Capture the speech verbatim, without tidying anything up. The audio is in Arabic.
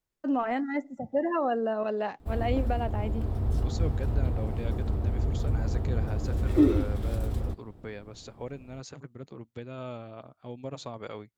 بلد معينة عايز تسافرها ولا ولا ولا أي بلد عادي؟ بص، هو بجد انا لو ليا جت قدامي فرصه انا هذاكر هسافر آه، بلد بلد اوروبيه. بس حوار ان انا اسافر بلاد اوروبيه ده اول مره صعب قوي.